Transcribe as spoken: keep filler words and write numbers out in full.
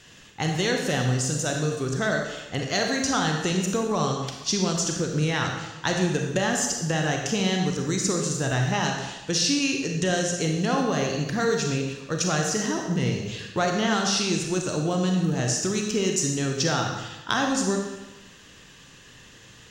and their family since I moved with her, and every time things go wrong, she wants to put me out. I do the best that I can with the resources that I have, but she does in no way encourage me or tries to help me. Right now, she is with a woman who has three kids and no job. I was working